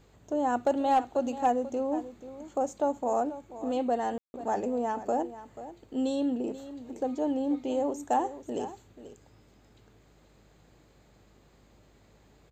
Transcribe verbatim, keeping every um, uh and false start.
तो यहाँ पर मैं आपको दिखा देती हूँ। फर्स्ट ऑफ ऑल मैं बनाने वाली हूँ यहाँ पर नीम लीफ, मतलब जो नीम ट्री है उसका लीफ।